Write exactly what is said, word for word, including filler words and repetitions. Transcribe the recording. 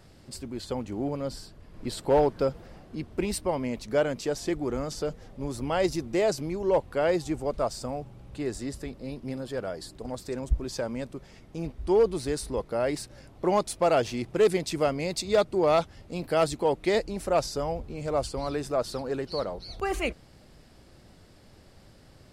distribuição de urnas, escolta e principalmente garantir a segurança nos mais de dez mil locais de votação que existem em Minas Gerais. Então nós teremos policiamento em todos esses locais, prontos para agir preventivamente e atuar em caso de qualquer infração em relação à legislação eleitoral.